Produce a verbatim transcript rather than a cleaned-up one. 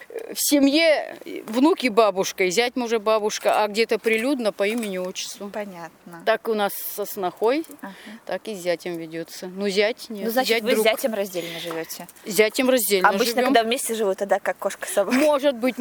В семье внуки бабушка, и зять мужа бабушка, а где-то прилюдно по имени-отчеству. Понятно. Так у нас со снохой, ага. так и с зятем ведется. Ну, зять нет. Ну, значит, зять вы друг. С зятем раздельно живете? С зятем раздельно Обычно, живем. Когда вместе живут, тогда как кошка-собака. Может быть.